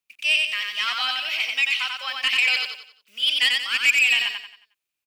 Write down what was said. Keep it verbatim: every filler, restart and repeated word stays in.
ನಾನು ಯಾವಾಗಲೂ ಹೆಲ್ಮೆಟ್ ಹಾಕು ಅಂತ ಹೇಳೋದು. ನೀನ್ ನನ್ನ ಮಾತು ಕೇಳಲ್ಲ.